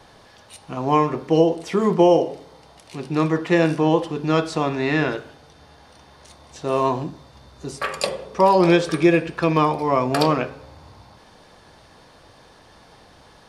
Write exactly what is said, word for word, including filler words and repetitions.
I want them to bolt through bolt with number ten bolts with nuts on the end. So the problem is to get it to come out where I want it.